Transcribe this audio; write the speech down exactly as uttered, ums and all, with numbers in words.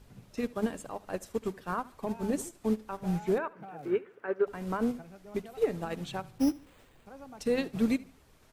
Till Brönner ist auch als Fotograf, Komponist und Arrangeur unterwegs, also ein Mann mit vielen Leidenschaften. Till, du liebst